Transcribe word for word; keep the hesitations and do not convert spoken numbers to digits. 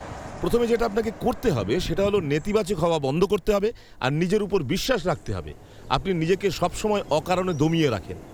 প্রথমে যেটা আপনাকে করতে হবে সেটা হলো নেতিবাচক হওয়া বন্ধ করতে হবে আর নিজের উপর বিশ্বাস রাখতে হবে। আপনি নিজেকে সবসময় অকারণে দমিয়ে রাখেন।